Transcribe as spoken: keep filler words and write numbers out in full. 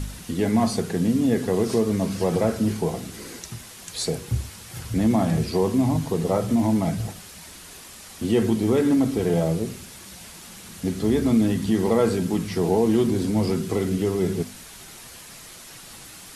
Є маса каміння, яка викладена в квадратній формі. Все. Немає жодного квадратного метра. Є будівельні матеріали, відповідно на які в разі будь-чого люди зможуть пред'явити